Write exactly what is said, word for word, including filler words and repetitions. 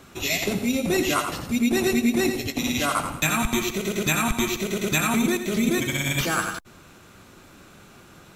To be a big shot. Be big, be big, big shot. Now, now, now, be big shot.